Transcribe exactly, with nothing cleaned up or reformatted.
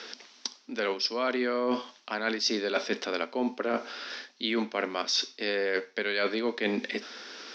de los usuarios, análisis de la cesta de la compra y un par más. Eh, pero ya os digo que en,